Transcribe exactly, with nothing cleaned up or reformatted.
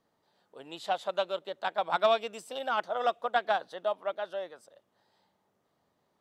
ওই নিশা সওদাগরকে টাকা ভাগাভাগি দিচ্ছিলেন না আঠারো লক্ষ টাকা, সেটাও প্রকাশ হয়ে গেছে।